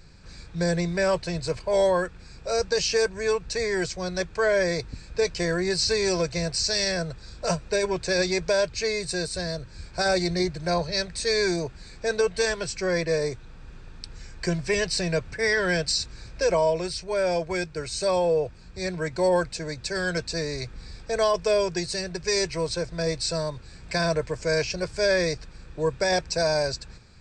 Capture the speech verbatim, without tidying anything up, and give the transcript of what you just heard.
Many meltings of heart uh, that shed real tears when they pray. They carry a zeal against sin. Uh, they will tell you about Jesus and how you need to know him too. And they'll demonstrate a convincing appearance that all is well with their soul in regard to eternity. And although these individuals have made some kind of profession of faith, were baptized,